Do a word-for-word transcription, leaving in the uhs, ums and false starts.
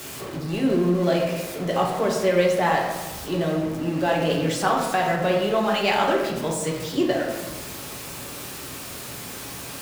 you, like, of course there is that, you know, you got to get yourself better, but you don't want to get other people sick either.